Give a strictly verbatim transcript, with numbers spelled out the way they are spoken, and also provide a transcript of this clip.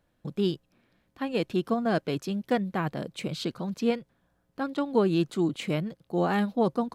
目的。它也提供了北京更大的诠释空间。当中国以主权、国安或公